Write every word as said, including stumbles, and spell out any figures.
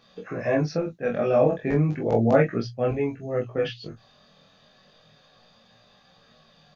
an answer that allowed him to avoid responding to her questions.